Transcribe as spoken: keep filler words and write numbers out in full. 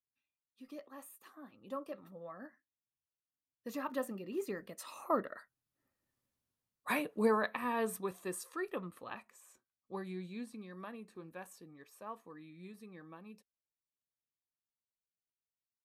you get less time. You don't get more. The job doesn't get easier, it gets harder. Right? Whereas with this Freedom Flex, where you're using your money to invest in yourself, where you're using your money to